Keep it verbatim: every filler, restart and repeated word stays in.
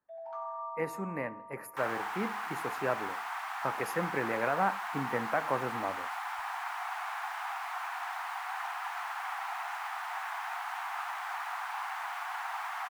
És un nen extravertit i sociable, al que sempre li agrada intentar coses noves.